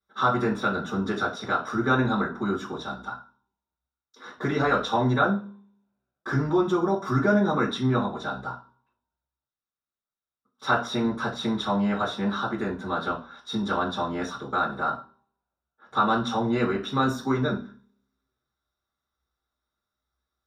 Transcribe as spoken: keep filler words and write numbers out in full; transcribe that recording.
하비덴트라는 존재 자체가 불가능함을 보여주고자 한다. 그리하여 정의란 근본적으로 불가능함을 증명하고자 한다. 차칭, 타칭 정의의 화신인 하비덴트마저 진정한 정의의 사도가 아니다. 다만 정의의 외피만 쓰고 있는